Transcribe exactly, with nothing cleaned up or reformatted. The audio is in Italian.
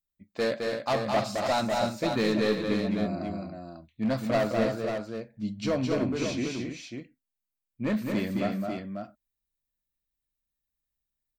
te abbastanza fedele di una, di una frase, frase di John Belushi nel, nel film, film